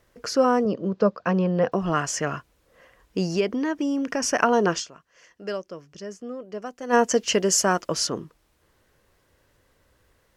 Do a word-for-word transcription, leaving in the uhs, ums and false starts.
Sexuální útok ani neohlásila. Jedna výjimka se ale našla. Bylo to v březnu devatenáct set šedesát osm.